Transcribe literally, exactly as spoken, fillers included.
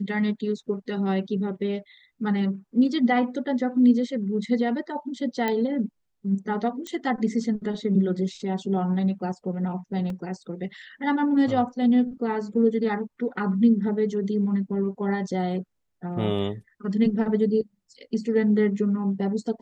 Internet use করতে হয়, কিভাবে মানে নিজের দায়িত্বটা যখন নিজে সে বুঝে যাবে তখন সে চাইলে উম, তা তখন সে তার ডিসিশনটা সে নিল যে সে আসলে অনলাইনে ক্লাস করবে না অফলাইনে ক্লাস করবে। আর আমার মনে হয় যে হুম অফলাইনের ক্লাসগুলো যদি আরো একটু আধুনিক ভাবে যদি মনে করো করা যায়, আহ হুম আধুনিক ভাবে যদি স্টুডেন্টদের জন্য ব্যবস্থা